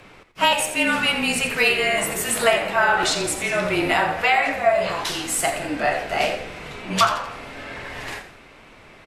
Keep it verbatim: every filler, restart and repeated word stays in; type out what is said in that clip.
Hey Spoon Bin music readers, this is Lenka wishing Spoon Bin a very very happy second birthday. Mwah.